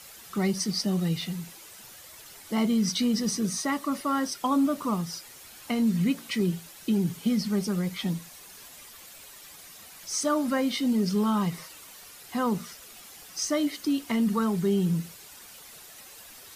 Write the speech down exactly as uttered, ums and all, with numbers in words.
grace of salvation. That is Jesus' sacrifice on the cross and victory in his resurrection. Salvation is life, health, safety and well-being.